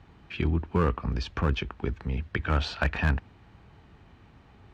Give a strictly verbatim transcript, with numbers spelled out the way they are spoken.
if you would work on this project with me, because I can't